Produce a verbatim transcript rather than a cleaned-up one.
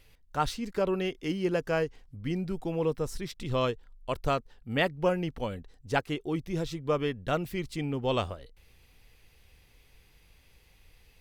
কাশির কারণে এই এলাকায় বিন্দু কোমলতা সৃষ্টি হয় অর্থাৎ ম্যাকবার্নি পয়েন্ট, যাকে ঐতিহাসিকভাবে ডানফির চিহ্ন বলা হয়।